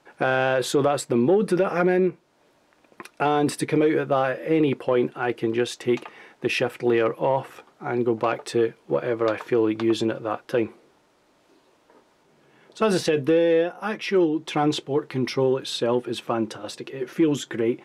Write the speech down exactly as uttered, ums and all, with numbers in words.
Uh, so that's the mode that I'm in, and to come out at that at any point I can just take the shift layer off and go back to whatever I feel like using at that time. So as I said, the actual transport control itself is fantastic. It feels great.